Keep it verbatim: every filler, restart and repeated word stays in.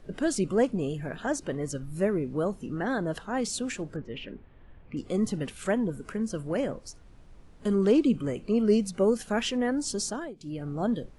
Percy Blakeney, her husband, is a very wealthy man of high social position, the intimate friend of the Prince of Wales, and Lady Blakeney leads both fashion and society in London.